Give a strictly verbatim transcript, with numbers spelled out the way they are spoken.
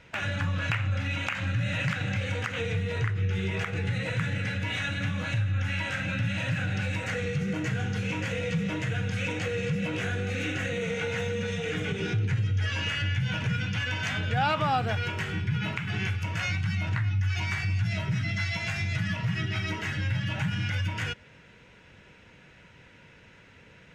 क्या बात है।